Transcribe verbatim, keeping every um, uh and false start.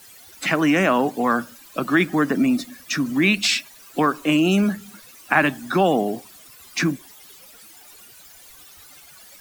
Teleo, or a Greek word that means to reach or aim at a goal, to